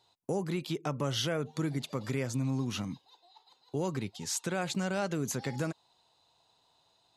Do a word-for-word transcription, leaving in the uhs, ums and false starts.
Огрики обожают прыгать по грязным лужам. Огрики страшно радуются, когда